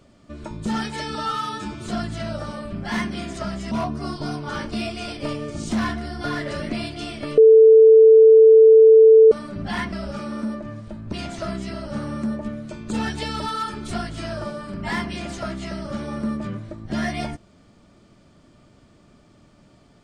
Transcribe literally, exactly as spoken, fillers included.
Çocuğum, çocuğum, ben bir çocuk. Okuluma gelirim, şarkılar öğrenirim. Ben bir çocuğum, çocuğum, çocuğum, ben bir çocuğum.